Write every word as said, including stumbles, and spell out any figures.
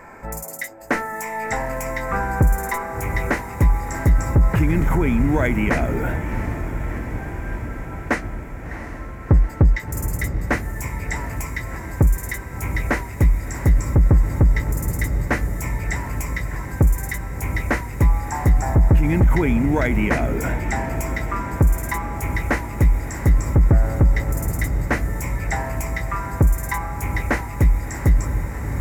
King and Queen Radio. King and Queen Radio.